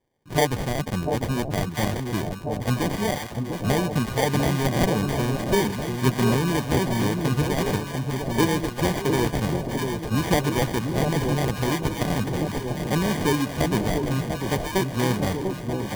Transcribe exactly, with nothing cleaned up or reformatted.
Pull the set and listen with that gas field. And guess what? Now you can plug an engine header machine too, with the name of the person and his effort. It is just the listen. You try to get the damage and not a page, and they'll show you cover that. That's